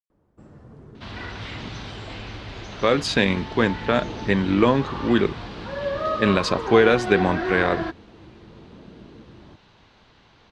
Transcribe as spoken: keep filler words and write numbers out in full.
El festival se encuentra en Longueuil, en las afueras de Montreal.